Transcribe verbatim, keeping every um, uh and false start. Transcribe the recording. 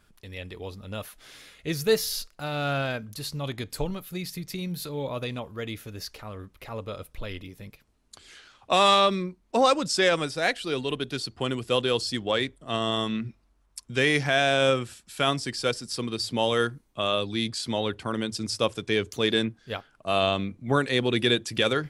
in the end, it wasn't enough. Is this uh, just not a good tournament for these two teams, or are they not ready for this cali caliber of play, do you think? Um, well, I would say I was actually a little bit disappointed with L D L C White. Um, they have found success at some of the smaller uh, leagues, smaller tournaments and stuff that they have played in. Yeah. Um, weren't able to get it together